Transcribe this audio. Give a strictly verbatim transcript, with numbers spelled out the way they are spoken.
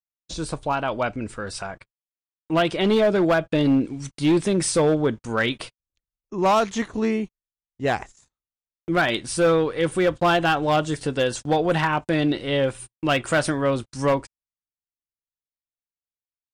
It's just a flat-out weapon for a sec. Like any other weapon, do you think Soul would break? Logically, yes. Right, so if we apply that logic to this, what would happen if, like, Crescent Rose broke